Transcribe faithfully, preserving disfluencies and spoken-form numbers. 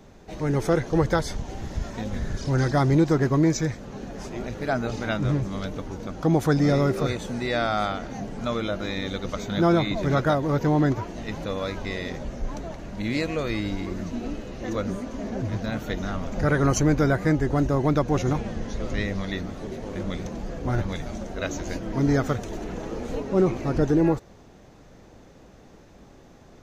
Bueno, Fer, ¿cómo estás? Bien. Bueno, acá, minuto que comience. Sí, esperando, esperando uh-huh. un momento justo. ¿Cómo fue el día de hoy, Fer? Hoy es un día, no hablar de lo que pasó en el No, no, pero acá, en este momento. Esto hay que vivirlo y, y bueno, hay que tener fe, nada más. Qué reconocimiento de la gente, cuánto, cuánto apoyo, ¿no? Sí, es muy lindo, es muy lindo. Bueno. Es muy lindo. Gracias. Eh. Buen día, Fer. Bueno, acá tenemos